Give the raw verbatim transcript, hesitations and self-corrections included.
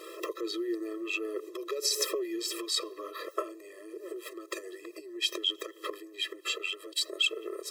pokazuje nam, że bogactwo jest w osobach, a nie w materii i myślę, że tak powinniśmy przeżywać nasze relacje.